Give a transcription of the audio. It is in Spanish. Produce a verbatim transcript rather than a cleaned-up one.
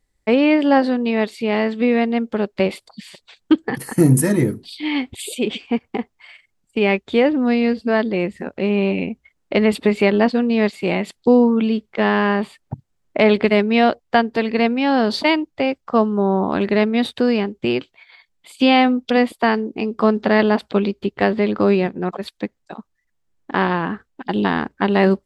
país las universidades viven en protestas. ¿En serio? Sí, sí, aquí es muy usual eso. Eh, en especial las universidades públicas, el gremio, tanto el gremio docente como el gremio estudiantil, siempre están en contra de las políticas del gobierno respecto a, a la, a la educación.